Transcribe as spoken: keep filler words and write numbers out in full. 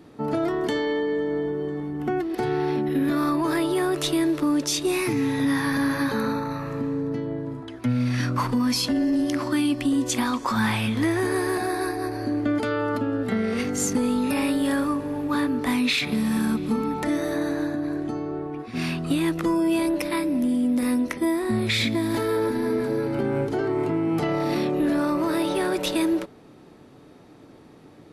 若我有天不见了，或许你会比较快乐，虽然有万般舍不得，也不愿看你难割舍。若我有天不